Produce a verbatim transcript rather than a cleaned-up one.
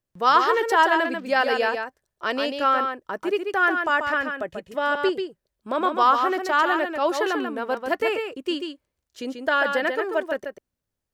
वाहनचालनविद्यालयात् अनेकान् अतिरिक्तान् पाठान् पठित्वापि मम वाहनचालनकौशलं न वर्धते इति चिन्ताजनकं वर्तते।